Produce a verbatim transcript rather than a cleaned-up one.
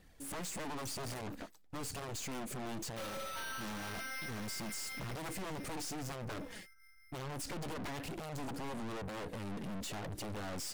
first regular season most game stream for me to, uh, you know, since I did a few in the preseason, but, you know, it's good to get back into the groove a little bit and, and chat with you guys.